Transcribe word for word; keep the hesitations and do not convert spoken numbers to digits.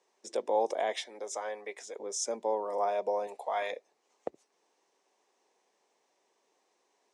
used a bolt-action design because it was simple, reliable, and quiet.